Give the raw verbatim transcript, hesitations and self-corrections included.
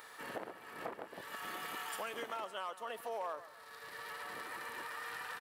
twenty-three miles an hour, twenty-four.